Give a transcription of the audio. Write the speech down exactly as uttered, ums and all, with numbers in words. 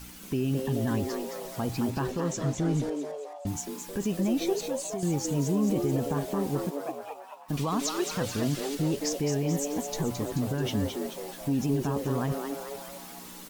being a knight, fighting battles and doing things. But Ignatius was seriously wounded in a battle with the French, and whilst recovering, he experienced a total conversion. Reading about the life